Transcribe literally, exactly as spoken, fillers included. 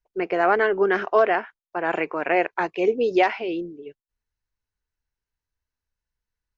me quedaban algunas horas para recorrer aquel villaje indio.